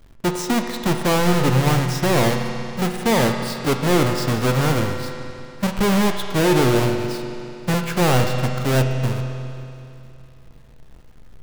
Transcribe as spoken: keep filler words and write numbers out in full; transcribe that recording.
It seeks to find in oneself the faults it notices in others, and perhaps greater ones, and tries to correct them.